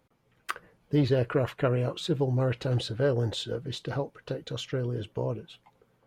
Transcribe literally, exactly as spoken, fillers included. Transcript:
These aircraft carry out civil maritime surveillance service to help protect Australia's borders.